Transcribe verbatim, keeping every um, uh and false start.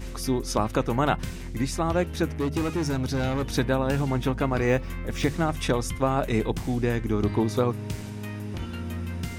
Slávka Tomana. Když Slávek před pěti lety zemřel, předala jeho manželka Marie všechna včelstva i obchůdek do rukou svého